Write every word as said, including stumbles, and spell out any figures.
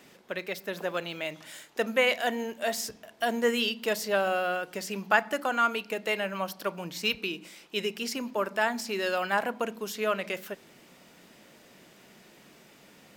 per aquest esdeveniment. També hem de dir que l'impacte econòmic que té en el nostre municipi i d'aquí la importància de donar repercussió en aquest